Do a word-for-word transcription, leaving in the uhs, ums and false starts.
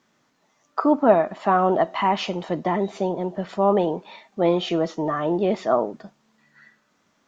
Cooper found a passion for dancing and performing when she was nine years old.